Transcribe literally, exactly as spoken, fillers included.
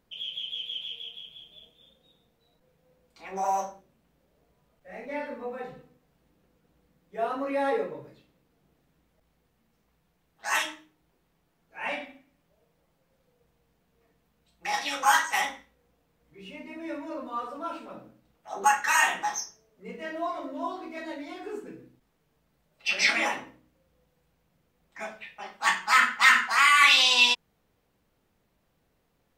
Ben geldim babacığım. Yağmur yağıyor babacığım. Ay. Ay. Ne diyorsun lan sen? Bir şey demiyorum oğlum, ağzımı açmadım. Allah kahretmez. Neden oğlum? Ne oldu gene? Niye kızdın? Çık şuraya.